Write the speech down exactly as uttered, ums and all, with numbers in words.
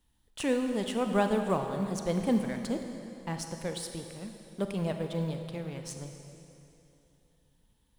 True that your brother Roland has been converted? Asked the first speaker, looking at Virginia curiously.